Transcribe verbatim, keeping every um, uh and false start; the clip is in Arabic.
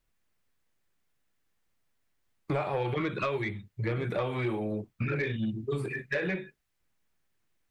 لا هو جامد قوي، جامد قوي، وكمان الجزء الثالث